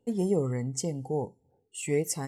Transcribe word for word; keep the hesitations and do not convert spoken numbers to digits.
也有人见过学禅